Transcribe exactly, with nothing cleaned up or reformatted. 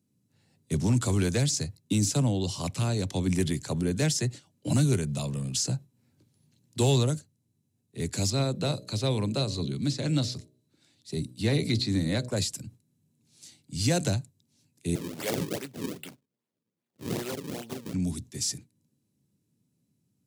E bunu kabul ederse, insanoğlu hata yapabilir kabul ederse, ona göre davranırsa doğal olarak e, kazada, kaza oranı da azalıyor. Mesela nasıl? İşte yaya geçidine yaklaştın ya da e, yayaları gördün. Yayaların olduğu bir muhittesin.